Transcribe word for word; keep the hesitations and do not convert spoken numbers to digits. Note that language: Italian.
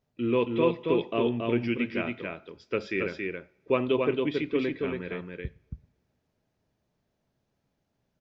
L'ho tolto a un pregiudicato stasera, stasera quando ho perquisito le camere.